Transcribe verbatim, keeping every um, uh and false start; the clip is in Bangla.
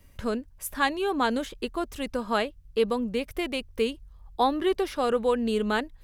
গঠন স্থানীয় মানুষ একত্রিত হয় এবং দেখতে দেখতেই অমৃত সরোবর নির্মাণ